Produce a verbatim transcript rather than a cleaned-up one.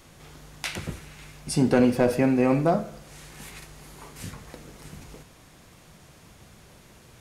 Sintonización de onda.